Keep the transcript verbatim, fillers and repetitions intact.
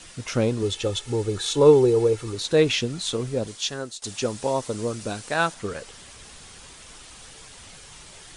The train was just moving slowly away from the station, so he had a chance to jump off and run back after it.